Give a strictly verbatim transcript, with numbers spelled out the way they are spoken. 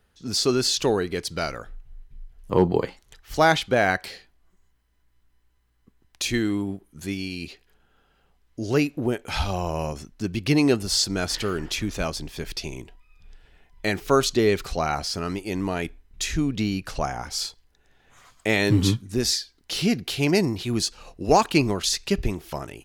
So this story gets better. Oh boy. Flashback to the late win- oh, the beginning of the semester in two thousand fifteen, and first day of class, and I'm in my two D class, and mm-hmm. this kid came in and he was walking or skipping funny.